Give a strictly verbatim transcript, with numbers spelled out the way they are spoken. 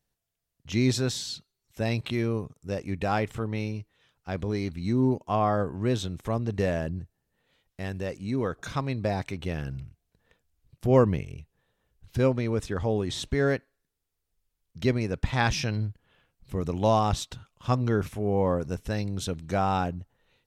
Jesus, thank you that you died for me. I believe you are risen from the dead and that you are coming back again for me. Fill me with your Holy Spirit. Give me the passion for the lost, hunger for the things of God,